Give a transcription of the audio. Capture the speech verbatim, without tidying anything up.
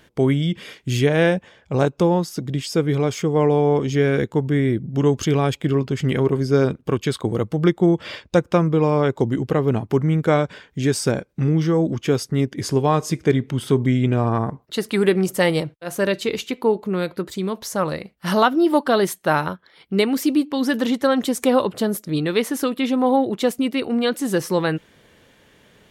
pojí, že letos, když se vyhlašovalo, že jakoby budou přihlášky do letošní Eurovize pro Českou republiku, tak tam byla jakoby upravená podmínka, že se můžou účastnit i Slováci, kteří působí na české hudební scéně. Já se radši ještě kouknu, jak to přímo psali. Hlavní vokalista nemusí být pouze držitelem českého občanství. Nově se soutěže mohou účastnit i umělci ze Slovenska.